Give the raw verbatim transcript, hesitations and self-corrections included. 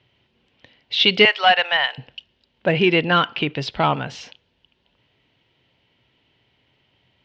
She did let him in, but he did not keep his promise.